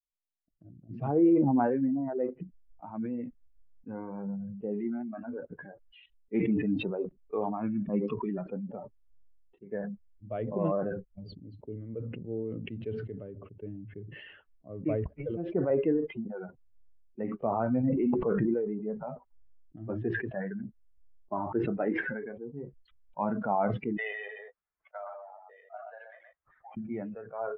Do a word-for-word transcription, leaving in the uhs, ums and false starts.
भाई हमारे में ना लाइक हमें अ, दिल्ली में मना कर रखा है एटीन से नीचे बाइक, तो हमारे में बाइक तो कोई लाता नहीं था। ठीक है। बाइक तो और मैं स्कूल में, बट वो टीचर्स के बाइक होते हैं फिर। और बाइसाइकिल। टीचर्स के बाइक के लिए ठीक जगह, लाइक बाहर में ना एक पर्टिकुलर एरिया था बसेस के साइड में, वहाँ पे सब बाइक खड़ा करते थे। और कार्स के लिए अ, अंदर में स्कूल के अंदर का